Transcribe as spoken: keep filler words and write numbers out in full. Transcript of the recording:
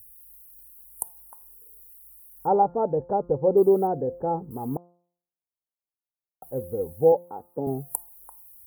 Alafa deka teƒeɖoɖo na ɖeka mama eve vɔ atɔ̃.